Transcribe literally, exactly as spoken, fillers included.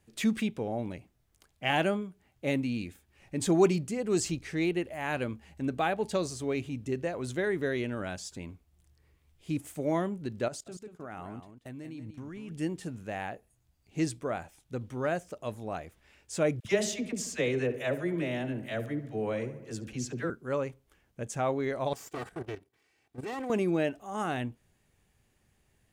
two people only, Adam and Eve. And so what he did was he created Adam, and the Bible tells us the way he did that was very, very interesting. He formed the dust of the ground, and then he breathed into that his breath, the breath of life. So I guess you could say that every man and every boy is a piece of dirt, really. That's how we all started. Then when he went on,